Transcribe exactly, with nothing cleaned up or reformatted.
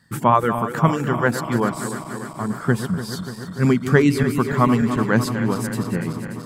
Father, for coming to rescue us on Christmas, and we praise you for coming to rescue us today.